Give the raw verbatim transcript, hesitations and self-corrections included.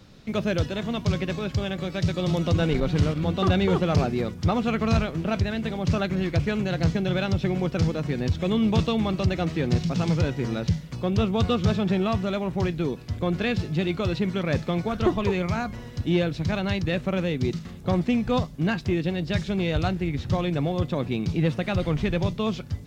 cinco cero, teléfono por el que te puedes poner en contacto con un montón de amigos, el montón de amigos de la radio. Vamos a recordar rápidamente cómo está la clasificación de la canción del verano según vuestras votaciones. Con un voto, un montón de canciones, pasamos a decirlas. Con dos votos, Lessons in Love de Level cuarenta y dos. Con tres, Jericho de Simply Red. Con cuatro, Holiday Rap y el Sahara Night de F R David. Con cinco, Nasty de Janet Jackson y Atlantic is Calling de Model Talking. Y destacado con siete votos,